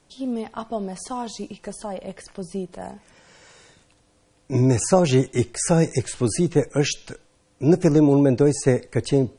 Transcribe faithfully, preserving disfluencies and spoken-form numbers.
Kimi apo mesazhi I kësaj ekspozite? Mesazhi I kësaj ekspozite është, në fillim unë mendoj se ka qenë